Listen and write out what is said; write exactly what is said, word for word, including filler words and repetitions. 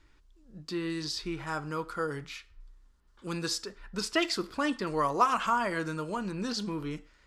does he have no courage? When the st- the stakes with Plankton were a lot higher than the one in this movie,